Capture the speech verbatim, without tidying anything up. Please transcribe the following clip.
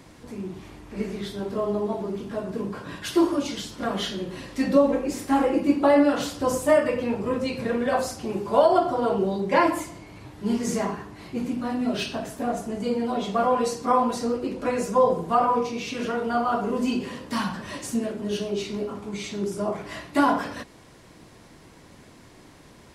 Ты глядишь на тронном облаке, как друг. Что хочешь, спрашивай. Ты добрый и старый, и ты поймешь, что с эдаким в груди кремлевским колоколом лгать нельзя. И ты поймешь, как страстно день и ночь боролись промысел и произвол, ворочащий жернова груди. Так смертной женщины опущен взор. Так